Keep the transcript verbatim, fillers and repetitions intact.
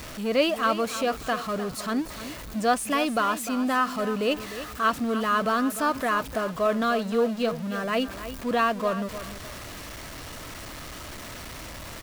धेरै आवश्यकताहरू छन् जसलाई बासिन्दाहरूले आफ्नो लाभांश प्राप्त गर्न योग्य हुनलाई पुरा गर्नु